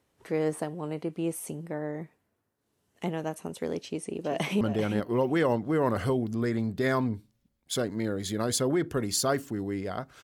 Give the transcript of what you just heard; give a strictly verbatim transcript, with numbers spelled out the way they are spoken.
Because I wanted to be a singer. I know that sounds really cheesy, but... down out, well, we're, on, we're on a hill leading down Saint Mary's, you know, so we're pretty safe where we are.